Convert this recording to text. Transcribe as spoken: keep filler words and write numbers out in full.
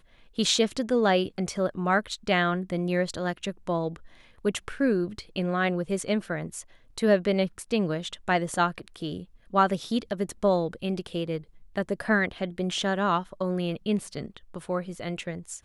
He shifted the light until it marked down the nearest electric bulb, which proved, in line with his inference, to have been extinguished by the socket key, while the heat of its bulb indicated that the current had been shut off only an instant before his entrance.